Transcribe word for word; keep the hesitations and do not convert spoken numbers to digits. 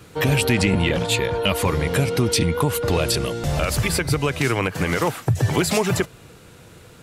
Каждый день ярче. Оформи карту Тинькофф Платинум. А список заблокированных номеров вы сможете...